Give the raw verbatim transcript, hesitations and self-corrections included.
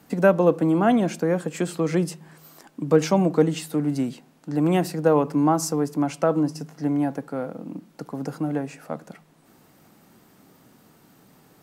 Всегда было понимание, что я хочу служить большому количеству людей. Для меня всегда вот массовость, масштабность — это для меня такой, такой вдохновляющий фактор.